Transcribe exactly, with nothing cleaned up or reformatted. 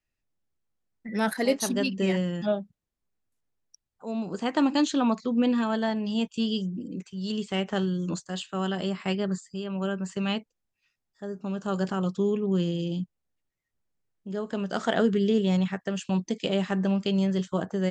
ما ساعتها خلِتش بيكِ بجد يعني، آه. وم وساعتها ما كانش لا مطلوب منها ولا إن هي تيجي تيجي لي ساعتها المستشفى ولا أي حاجة، بس هي مجرد ما سمعت خدت مامتها وجات على طول، والجو كان متأخر أوي بالليل يعني حتى مش منطقي أي حد ممكن ينزل في وقت زي